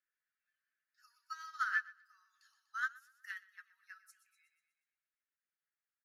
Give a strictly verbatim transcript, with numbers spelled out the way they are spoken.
土瓜灣個銅灣附近有冇幼稚園？